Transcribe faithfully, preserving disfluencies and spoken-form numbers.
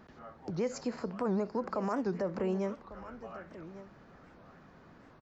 детский футбольный клуб команды добрыня